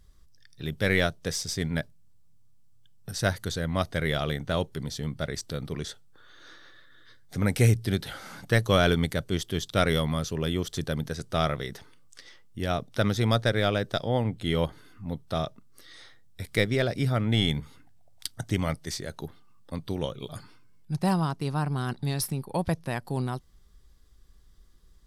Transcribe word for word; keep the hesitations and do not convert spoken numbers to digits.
Eli periaatteessa sinne sähköiseen materiaaliin tai oppimisympäristöön tulisi tämmöinen kehittynyt tekoäly, mikä pystyisi tarjoamaan sulle just sitä, mitä sä tarvit. Ja tämmöisiä materiaaleita onkin jo, mutta ehkä ei vielä ihan niin timanttisia kuin on tuloillaan. No tämä vaatii varmaan myös niin kuin opettajakunnalta